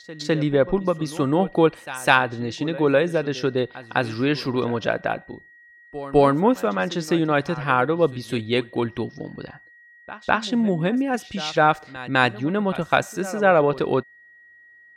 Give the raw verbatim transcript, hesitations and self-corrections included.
لیورپول با بیست و نه گل صدرنشین گلای زده شده از روی شروع مجدد بود. بورنموث و منچستر یونایتد هر دو با بیست و یک گل دوم بودند. بخش مهمی از پیشرفت مدیون متخصص ضربات